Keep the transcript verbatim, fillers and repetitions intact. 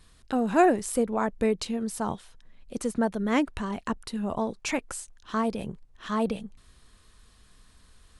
"Oh ho," said Whitebird to himself. "It is Mother Magpie up to her old tricks, hiding, hiding."